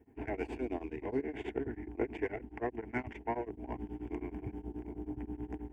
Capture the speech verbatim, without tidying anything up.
Had a suit on the. Oh yes, sir. You betcha. I'd probably mount smaller than one. Mm-hmm.